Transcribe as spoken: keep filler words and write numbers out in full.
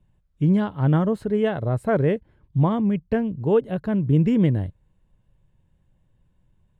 ᱤᱧᱟᱹᱜ ᱟᱱᱟᱨᱚᱥ ᱨᱮᱭᱟᱜ ᱨᱟᱥᱟ ᱨᱮ ᱢᱟ ᱢᱤᱫᱴᱟᱝ ᱜᱚᱡ ᱟᱠᱟᱱ ᱵᱤᱸᱫᱤ ᱢᱮᱱᱟᱭ ᱾